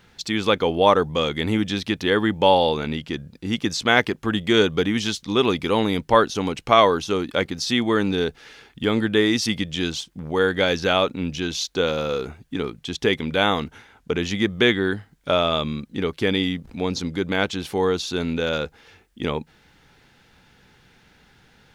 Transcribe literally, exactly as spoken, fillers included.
He was like a water bug, and he would just get to every ball, and he could he could smack it pretty good, but he was just little. He could only impart so much power. So I could see where in the younger days he could just wear guys out and just uh, you know just take them down. But as you get bigger, um, you know Kenny won some good matches for us, and uh, you know.